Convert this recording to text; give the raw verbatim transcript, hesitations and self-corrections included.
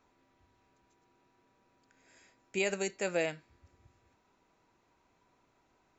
первый тв